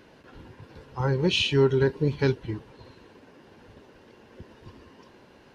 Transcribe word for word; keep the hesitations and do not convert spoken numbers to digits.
I wish you'd let me help you.